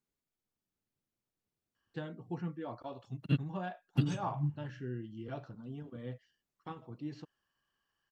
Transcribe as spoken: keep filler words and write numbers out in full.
虽然呼声比较高的蓬蓬佩蓬佩奥，但是也可能因为川普第一次